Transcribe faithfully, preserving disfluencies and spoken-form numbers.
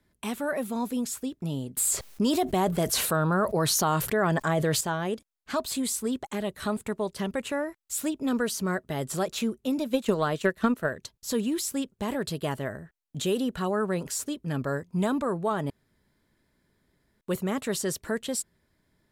Ever-evolving sleep needs. Need a bed that's firmer or softer on either side? Helps you sleep at a comfortable temperature? Sleep Number Smart Beds let you individualize your comfort, so you sleep better together. J D Power ranks Sleep Number number one with mattresses purchased